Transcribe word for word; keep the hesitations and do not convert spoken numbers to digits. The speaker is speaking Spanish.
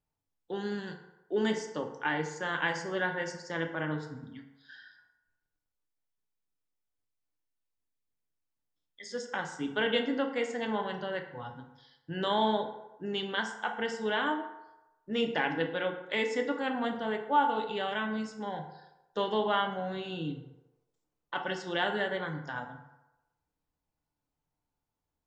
un, un stop a, esa, a eso de las redes sociales para los niños. Eso es así, pero yo entiendo que es en el momento adecuado, no ni más apresurado ni tarde, pero eh, siento que en el momento adecuado y ahora mismo todo va muy apresurado y adelantado.